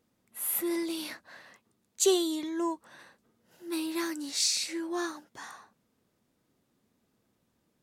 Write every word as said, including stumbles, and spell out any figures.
司令，这一路没让你失望吧？